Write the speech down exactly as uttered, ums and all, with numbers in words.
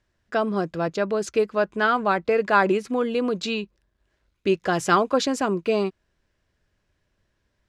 एका म्हत्वाच्या बसकेक वतना वाटेर गाडीच मोडली म्हजी. पिकासांव कशें सामकें.